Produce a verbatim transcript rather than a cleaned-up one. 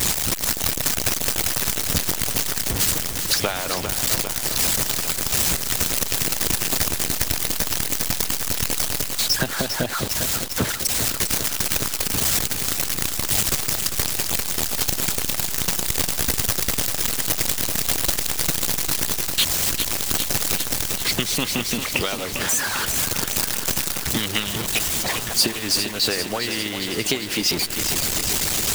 Claro, claro, claro. Claro. Uh-huh. Sí, sí, no sé, muy... es que es difícil.